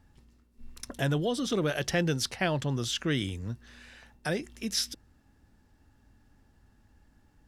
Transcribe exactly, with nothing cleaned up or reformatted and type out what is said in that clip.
And there was a sort of a attendance count on the screen, and it, it's